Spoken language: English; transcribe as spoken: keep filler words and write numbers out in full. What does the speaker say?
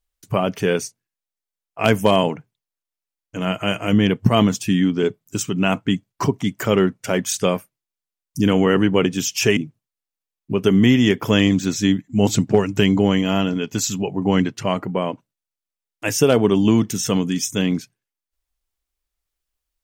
podcast, I vowed, and I, I made a promise to you that this would not be cookie cutter type stuff, you know, where everybody just chasing what the media claims is the most important thing going on and that this is what we're going to talk about. I said I would allude to some of these things.